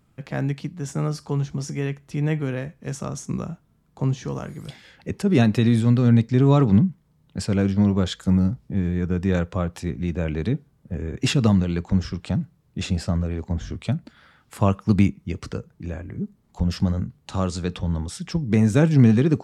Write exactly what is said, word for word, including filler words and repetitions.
kendi kitlesine nasıl konuşması gerektiğine göre esasında konuşuyorlar gibi. E tabii yani televizyonda örnekleri var bunun. Mesela Cumhurbaşkanı e, ya da diğer parti liderleri e, iş adamlarıyla konuşurken, iş insanlarıyla konuşurken farklı bir yapıda ilerliyor. Konuşmanın tarzı ve tonlaması çok benzer cümleleri de